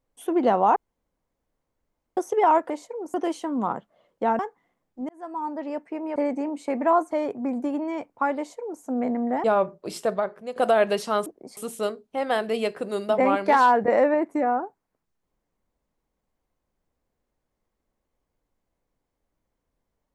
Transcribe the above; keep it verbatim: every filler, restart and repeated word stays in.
Su bile var. Nasıl bir arkadaşım, arkadaşım var. Yani ben ne zamandır yapayım yapayım dediğim bir şey. Biraz hey, bildiğini paylaşır mısın benimle? Ya işte bak ne kadar da şanslısın. Hemen de yakınında Denk varmış. geldi. Evet ya.